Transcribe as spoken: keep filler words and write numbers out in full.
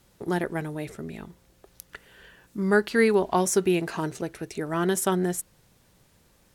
let it run away from you. Mercury will also be in conflict with Uranus on this